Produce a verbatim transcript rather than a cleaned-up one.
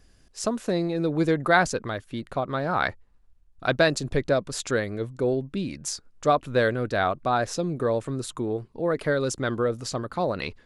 Something in the withered grass at my feet caught my eye. I bent and picked up a string of gold beads, dropped there, no doubt, by some girl from the school or a careless member of the summer colony.